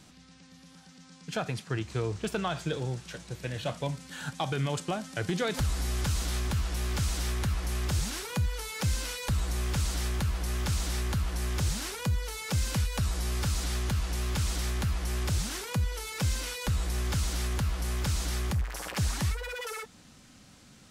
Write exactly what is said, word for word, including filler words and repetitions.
which I think is pretty cool. Just a nice little trick to finish up on. I've been Multiplier. Hope you enjoyed.